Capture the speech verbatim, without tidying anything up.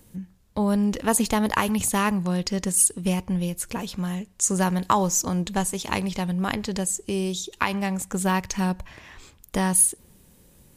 Und was ich damit eigentlich sagen wollte, das werten wir jetzt gleich mal zusammen aus. Und was ich eigentlich damit meinte, dass ich eingangs gesagt habe, dass